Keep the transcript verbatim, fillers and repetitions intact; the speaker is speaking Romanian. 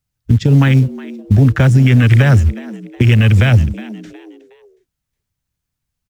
În cel mai bun caz îi enervează. Îi enervează.